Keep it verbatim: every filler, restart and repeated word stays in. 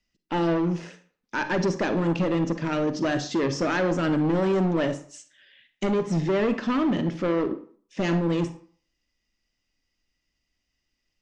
of, I just got one kid into college last year, so I was on a million lists. And it's very common for families